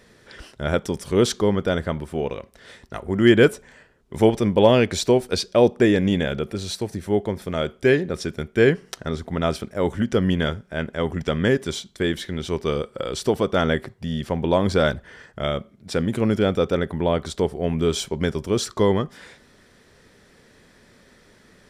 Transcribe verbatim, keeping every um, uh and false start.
Uh, het tot rust komen uiteindelijk gaan bevorderen. Nou, hoe doe je dit? Bijvoorbeeld een belangrijke stof is L-theanine. Dat is een stof die voorkomt vanuit thee, dat zit in thee. En dat is een combinatie van L-glutamine en L-glutameet. Dus twee verschillende soorten uh, stoffen uiteindelijk die van belang zijn. Uh, het zijn micronutriënten uiteindelijk een belangrijke stof om dus wat meer tot rust te komen.